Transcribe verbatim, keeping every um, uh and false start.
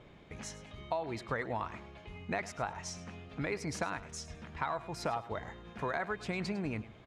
Always great wine. Next Class. Amazing science. Powerful software. Forever changing the